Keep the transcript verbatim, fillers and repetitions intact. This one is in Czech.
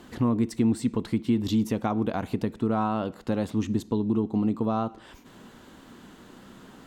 technologicky musí podchytit, říct, jaká bude architektura, které služby spolu budou komunikovat.